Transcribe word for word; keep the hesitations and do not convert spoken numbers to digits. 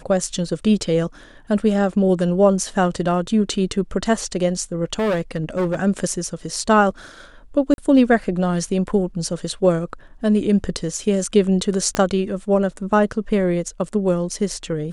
questions of detail, and we have more than once felt it our duty to protest against the rhetoric and overemphasis of his style, but we fully recognize the importance of his work and the impetus he has given to the study of one of the vital periods of the world's history.